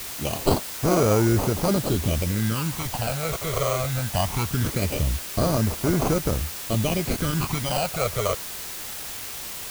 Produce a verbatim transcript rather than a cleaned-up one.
Ja. Uh, it's a furniture company known for commerce, design, and popular construction. And free shipping. And that extends to the hot chocolate.